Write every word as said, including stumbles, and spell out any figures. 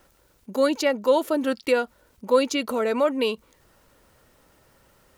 गोंयचें गोफ नृत्य, गोंयची घोडेमोडणी